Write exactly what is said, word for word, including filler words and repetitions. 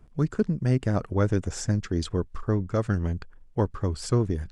We couldn't make out whether the sentries were pro-government or pro-Soviet.